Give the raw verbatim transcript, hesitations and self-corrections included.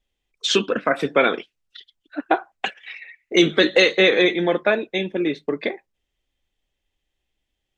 Súper fácil para mí. Infe- eh, eh, eh, inmortal e infeliz, ¿por qué?